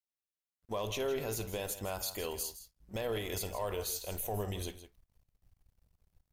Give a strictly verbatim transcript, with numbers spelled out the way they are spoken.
While Jerry has advanced math skills, Mary is an artist and former music